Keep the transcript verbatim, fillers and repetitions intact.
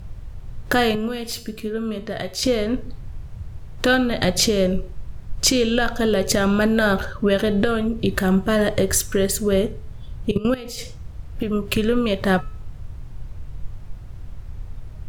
ka ingwec pi kilomita acel tone acel ci ilokke lacam manok wek idony i Kampala expressway ingwec pi kilomita